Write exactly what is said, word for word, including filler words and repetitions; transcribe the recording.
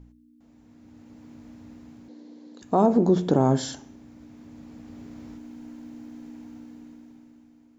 август раш.